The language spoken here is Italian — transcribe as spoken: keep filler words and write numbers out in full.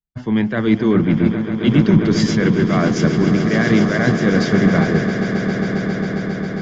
Fomentava i torbidi, e di tutto si sarebbe valsa pur di creare imbarazzi alla sua rivale.